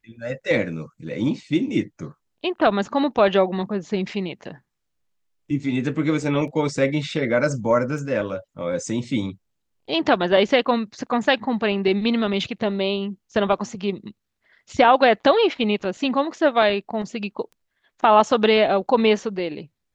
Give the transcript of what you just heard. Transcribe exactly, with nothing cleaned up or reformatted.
Ele não é eterno, ele é infinito. Então, mas como pode alguma coisa ser infinita? Infinita porque você não consegue enxergar as bordas dela. Ó, é sem fim. Então, mas aí você, com- você consegue compreender minimamente que também você não vai conseguir. Se algo é tão infinito assim, como que você vai conseguir co- falar sobre eh, o começo dele?